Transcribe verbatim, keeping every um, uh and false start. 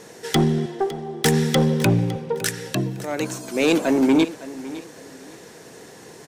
Main and mini